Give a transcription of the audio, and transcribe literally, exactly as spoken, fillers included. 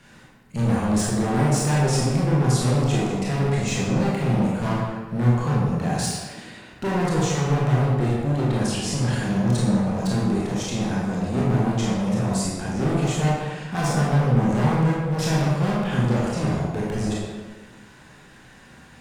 این حواس‌بازی است در رسیدگی به مسائل جدی‌تر پیش‌رو کلینیک‌ها ناکام بوده است. دولت استرالیا برای بهبود دسترسی به خدمات مقاومت‌های بهداشتی اولیه برای جمعیت آسیب‌پذیر کشور از اول نوامبر مشوقات پرداختی را به پزشک